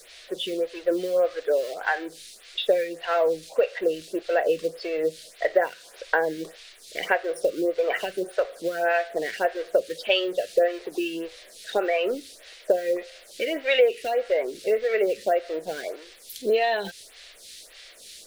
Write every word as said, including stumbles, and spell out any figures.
opportunity, the more of the door, and shows how quickly people are able to adapt. And it hasn't stopped moving, it hasn't stopped work, and it hasn't stopped the change that's going to be coming. So it is really exciting. It is a really exciting time. Yeah.